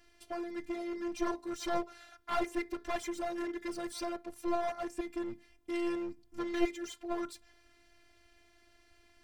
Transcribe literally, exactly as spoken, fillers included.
Playing the game in Joker, so I think the pressure's on him because I've said it before. I think in, in the major sports,